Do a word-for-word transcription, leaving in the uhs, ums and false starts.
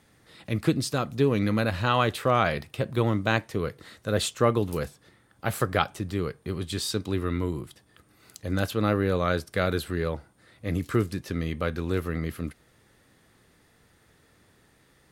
and couldn't stop doing no matter how I tried, kept going back to it, that I struggled with. I forgot to do it. It was just simply removed. And that's when I realized God is real, and he proved it to me by delivering me from